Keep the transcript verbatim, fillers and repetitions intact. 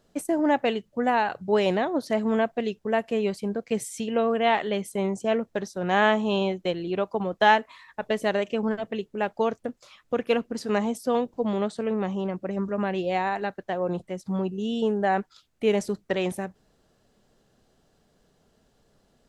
Esa es una película buena, o sea, es una película que yo siento que sí logra la esencia de los personajes, del libro como tal, a pesar de que es una película corta, porque los personajes son como uno se lo imagina. Por ejemplo, María, la protagonista, es muy linda, tiene sus trenzas